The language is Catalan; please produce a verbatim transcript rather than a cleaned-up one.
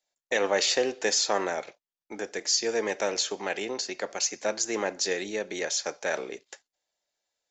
El vaixell té sonar, detecció de metalls submarins i capacitats d'imatgeria via satèl·lit.